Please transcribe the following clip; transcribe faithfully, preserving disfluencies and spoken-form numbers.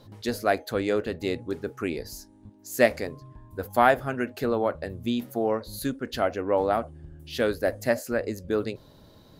just like Toyota did with the Prius. Second, the five hundred kilowatt and V four supercharger rollout shows that Tesla is building